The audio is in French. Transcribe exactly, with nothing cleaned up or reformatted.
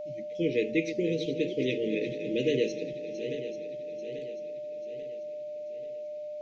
du projet d'exploration pétrolière en mer à Madagascar.